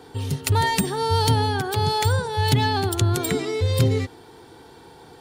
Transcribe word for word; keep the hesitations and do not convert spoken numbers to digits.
मधुर